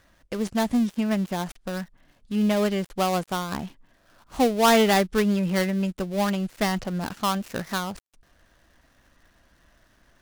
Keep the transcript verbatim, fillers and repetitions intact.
It was nothing human, Jasper. You know it as well as I. Oh, why did I bring you here to meet the warning phantom that haunts your house?